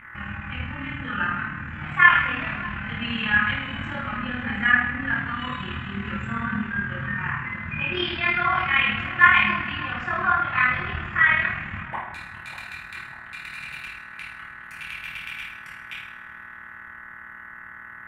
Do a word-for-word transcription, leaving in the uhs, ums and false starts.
Em không biết được là sao thế nhỉ? Tại vì uh, em cũng chưa có nhiều thời gian cũng như là cơ hội để tìm hiểu sâu hơn về cuộc đời bạn. Thế thì nhân cơ hội này chúng ta hãy cùng tìm hiểu sâu hơn về cá nhân Minh Sai nhé.